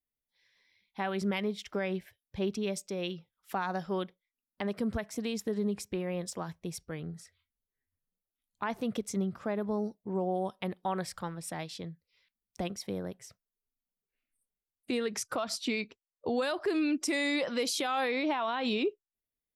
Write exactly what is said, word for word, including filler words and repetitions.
How he's managed grief, P T S D, fatherhood, and the complexities that an experience like this brings. I think it's an incredible, raw and honest conversation. Thanks, Felix. Felix Kostyuk, welcome to the show. How are you?